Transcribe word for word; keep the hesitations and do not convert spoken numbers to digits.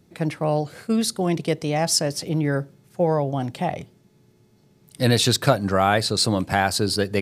control who's going to get the assets in your four oh one K. And it's just cut and dry, so someone passes, they, they